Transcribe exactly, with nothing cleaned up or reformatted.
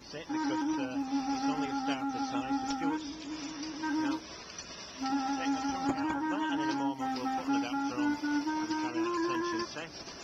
set because uh, it's only a starter time for Stuart. Now, take a chunk out of that, and in a moment we'll put an adapter on and carry out a tension test.